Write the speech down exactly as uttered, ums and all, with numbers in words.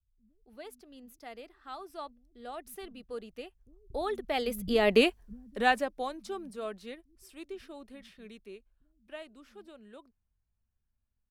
ওয়েস্টমিনস্টারের house of লর্ডসের বিপরীতে old palace ইয়ার্ডে রাজা পঞ্চম জর্জের স্মৃতিসৌধের সিঁড়িতে প্রায় দুশো জন লোক